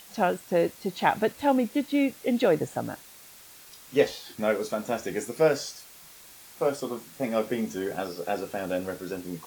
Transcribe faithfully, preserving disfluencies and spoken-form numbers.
chance to, to chat. But tell me, did you enjoy the summit? Yes, no, it was fantastic. It's the first first sort of thing I've been to as as a founder and representing